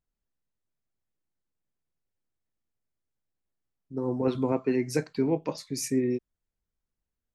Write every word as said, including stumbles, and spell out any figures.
Non, moi je me rappelle exactement parce que c'est